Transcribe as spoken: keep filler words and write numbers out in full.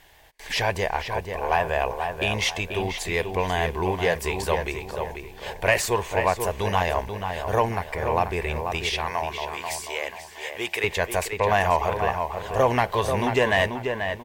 Všade ako plevel, inštitúcie plné blúdiacich zombíkov. Presurfovať sa Dunajom, rovnaké labyrinty šanónových stien. Vykričať sa z plného hrdla, rovnako znudené